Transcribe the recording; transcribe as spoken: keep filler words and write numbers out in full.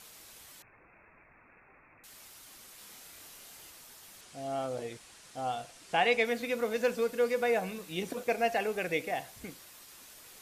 हाँ भाई। हाँ, सारे केमिस्ट्री के प्रोफेसर सोच रहे हो कि भाई हम ये सब करना चालू कर दे क्या?